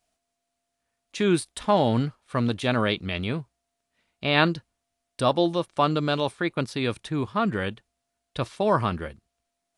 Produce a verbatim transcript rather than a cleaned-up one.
Choose Tone from the Generate menu, and double the fundamental frequency of two hundred to four hundred.